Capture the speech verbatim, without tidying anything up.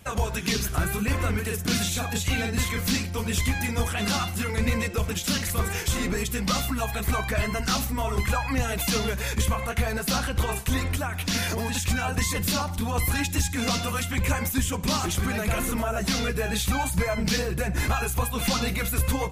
Worte gibst, also leb damit jetzt bitte, ich hab dich elendig gepflegt und ich geb dir noch ein Rat, Junge, nimm dir doch den Strick, sonst schiebe ich den Waffenlauf ganz locker in dein Affenmaul und glaub mir eins, Junge, ich mach da keine Sache draus, klick, klack, und ich knall dich jetzt ab, du hast richtig gehört, doch ich bin kein Psychopath, ich bin ein ganz normaler Junge, der dich loswerden will, denn alles, was du von dir gibst, ist tot.